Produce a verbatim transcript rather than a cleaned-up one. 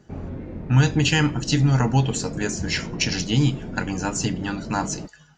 Мы отмечаем активную работу соответствующих учреждений Организации Объединенных Наций.